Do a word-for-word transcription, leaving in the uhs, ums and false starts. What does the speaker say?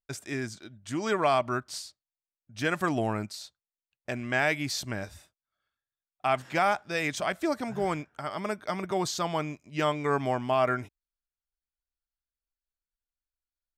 is Julia Roberts, Jennifer Lawrence, and Maggie Smith. I've got the age, so I feel like I'm going. I'm gonna. I'm gonna go with someone younger, more modern.